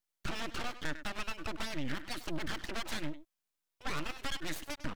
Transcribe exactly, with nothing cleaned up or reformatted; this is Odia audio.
ଥର ଥର କ୍ରେତାମାନଙ୍କ ପାଇଁ ରିହାତି ସୁବିଧା ଥିବା ଚାହିଁ ମୁଁ ଆନନ୍ଦରେ ବିସ୍ମିତ।